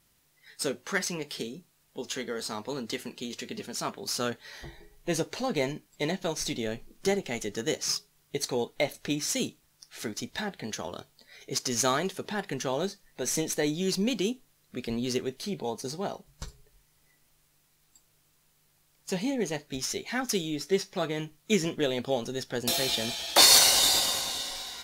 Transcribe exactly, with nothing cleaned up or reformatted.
So pressing a key will trigger a sample, and different keys trigger different samples. So there's a plugin in F L Studio dedicated to this. It's called F P C, Fruity Pad Controller. It's designed for pad controllers, but since they use MIDI, we can use it with keyboards as well. So here is F P C. How to use this plugin isn't really important to this presentation.